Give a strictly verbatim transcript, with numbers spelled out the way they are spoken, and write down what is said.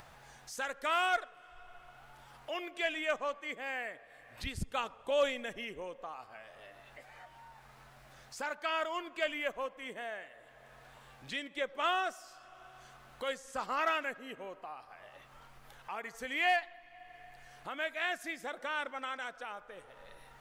सरकार उनके लिए होती है जिसका कोई नहीं होता है। सरकार उनके लिए होती है जिनके पास कोई सहारा नहीं होता है। और इसलिए हम एक ऐसी सरकार बनाना चाहते हैं